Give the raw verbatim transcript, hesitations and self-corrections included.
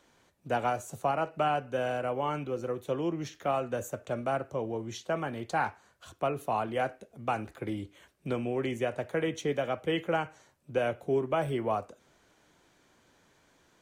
دغه سفارت به د روان دوه زره څلور ویشت کال د سپټمبر په اووه ویشتمه نیټه خپل فعالیت بند کړي. نوموړي زیاته کړې چې دغه پریکړه د کوربه هیواد